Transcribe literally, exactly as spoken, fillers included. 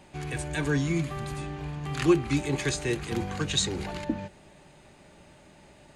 if ever you would be interested in purchasing one.